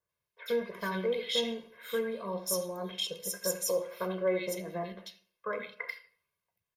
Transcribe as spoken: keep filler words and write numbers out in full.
Through the foundation, Free also launched the successful fundraising event, Break.